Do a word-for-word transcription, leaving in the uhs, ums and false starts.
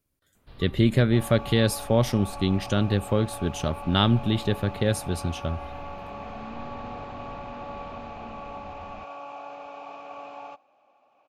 Der Pkw-Verkehr ist Forschungsgegenstand der Volkswirtschaft, namentlich der Verkehrswissenschaft.